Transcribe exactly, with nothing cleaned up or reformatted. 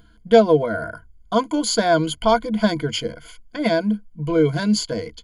Delaware, Uncle Sam's Pocket Handkerchief, and Blue Hen State.